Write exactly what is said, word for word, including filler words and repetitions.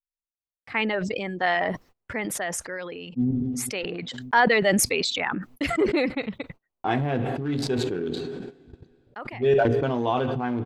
kind of in the princess girly stage, other than Space Jam? I had three sisters. Okay. I spent a lot of time with